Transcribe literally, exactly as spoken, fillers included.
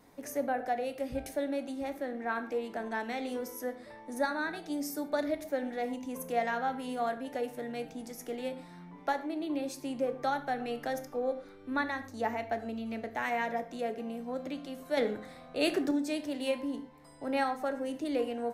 एक से बढ़कर एक हिट फिल्में दी है। फिल्म राम तेरी गंगा मैली उस जमाने की सुपरहिट फिल्म रही थी। इसके अलावा भी और भी कई फिल्में थी जिसके लिए पद्मिनी ने सीधे तौर पर मेकर्स को मना किया है। पद्मिनी ने बताया, रति अग्निहोत्री की फिल्म एक दूजे के लिए भी उन्हें ऑफर हुई थी, लेकिन वो